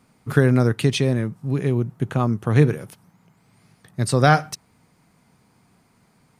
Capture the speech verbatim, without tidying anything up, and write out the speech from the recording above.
create another kitchen, it, it would become prohibitive. And so that